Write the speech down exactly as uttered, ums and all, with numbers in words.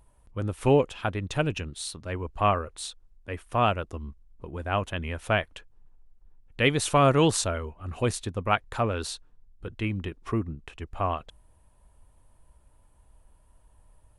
When the fort had intelligence that they were pirates, they fired at them, but without any effect. Davis fired also, and hoisted the black colours, but deemed it prudent to depart.